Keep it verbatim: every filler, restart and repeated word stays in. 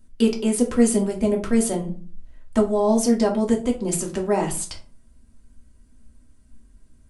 It is a prison within a prison. The walls are double the thickness of the rest.